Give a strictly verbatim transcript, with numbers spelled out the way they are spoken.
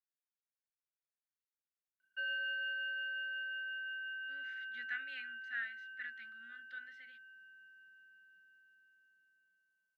Uf, yo también, ¿sabes? Pero tengo un montón de series.